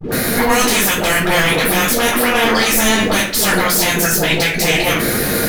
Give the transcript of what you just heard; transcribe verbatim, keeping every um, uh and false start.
Walt isn't dark behind a fence, but for no reason, but circumstances may dictate him.